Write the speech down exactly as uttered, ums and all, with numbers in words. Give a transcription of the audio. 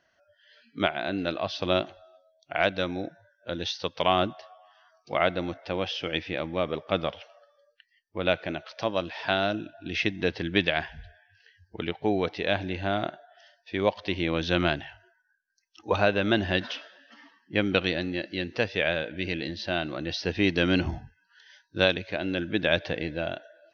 مع أن الأصل عدم الاستطراد وعدم التوسع في أبواب القدر، ولكن اقتضى الحال لشدة البدعة ولقوة أهلها في وقته وزمانه. وهذا منهج ينبغي أن ينتفع به الإنسان وأن يستفيد منه، ذلك أن البدعة إذا